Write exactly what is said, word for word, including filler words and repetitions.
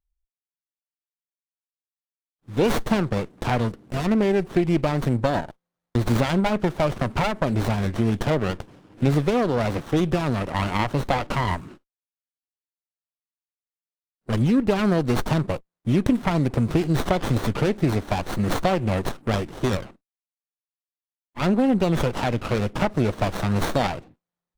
This template, titled Animated three D Bouncing Ball, is designed by professional PowerPoint designer Julie Turbert and is available as a free download on office dot com. When you download this template, you can find the complete instructions to create these effects in the slide notes right here. I'm going to demonstrate how to create a couple of effects on this slide.